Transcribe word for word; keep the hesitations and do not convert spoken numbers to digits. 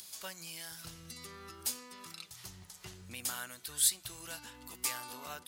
compagnia. Mi mano in tu cintura, copiando a